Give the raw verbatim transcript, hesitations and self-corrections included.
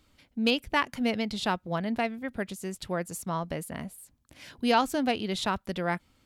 Make that commitment to shop one in five of your purchases towards a small business. We also invite you to shop the direct